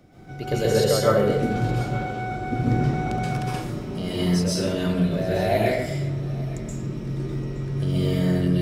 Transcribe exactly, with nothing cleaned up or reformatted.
Because I started it. And so now I'm going to go back.